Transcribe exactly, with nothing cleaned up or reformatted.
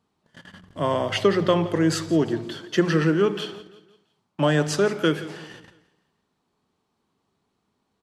Что же там происходит? Чем же живет моя церковь?